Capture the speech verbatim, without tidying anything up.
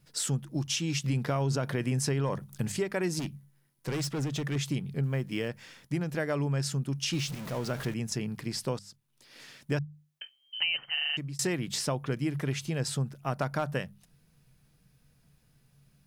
sunt uciși din cauza credinței lor. În fiecare zi, treisprezece creștini, în medie, din întreaga lume sunt uciși din cauza credinței în Hristos. De asemenea, biserici sau clădiri creștine sunt atacate.